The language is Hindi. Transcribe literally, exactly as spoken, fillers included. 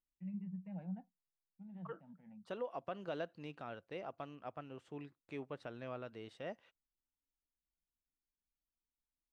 ट्रेनिंग दे सकते हैं भाई उन्हें, क्यों नहीं दे और सकते हम ट्रेनिंग। चलो अपन गलत नहीं करते, अपन अपन उसूल के ऊपर चलने वाला देश है।